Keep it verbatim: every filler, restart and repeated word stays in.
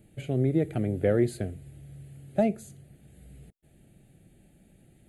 Social media coming very soon. Thanks.